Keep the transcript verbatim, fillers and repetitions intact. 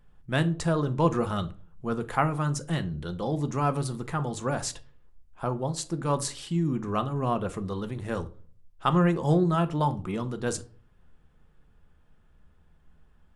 Men tell in Bodrahan, where the caravans end and all the drivers of the camels rest, how once the gods hewed Ranarada from the living hill, hammering all night long beyond the desert.